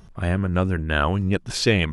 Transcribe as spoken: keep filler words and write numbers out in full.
I am another now and yet the same.